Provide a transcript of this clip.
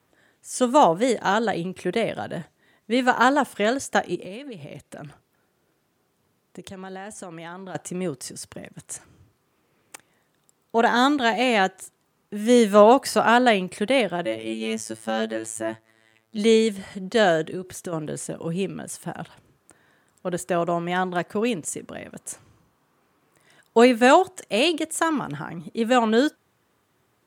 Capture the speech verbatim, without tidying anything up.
så var vi alla inkluderade. Vi var alla frälsta i evigheten. Det kan man läsa om i andra Timoteusbrevet. Och det andra är att vi var också alla inkluderade i Jesu födelse, liv, död, uppståndelse och himmelsfärd. Och det står om i andra Korintierbrevet. Och i vårt eget sammanhang, i vår nu